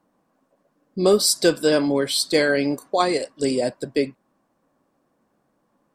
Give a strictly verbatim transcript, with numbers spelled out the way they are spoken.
Most of them were staring quietly at the big